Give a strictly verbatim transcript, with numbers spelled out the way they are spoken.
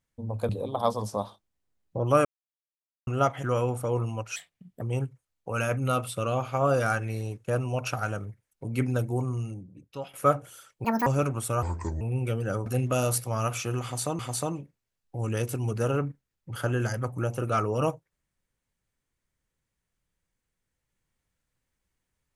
هما كان ايه اللي حصل صح؟ والله بنلعب حلو قوي في اول الماتش. جميل. ولعبنا بصراحة، يعني كان ماتش عالمي وجبنا جون تحفة. طاهر بصراحة كان جون جميل قوي. بعدين بقى يا اسطى ما اعرفش ايه اللي حصل حصل ولقيت المدرب مخلي اللعيبة كلها ترجع لورا.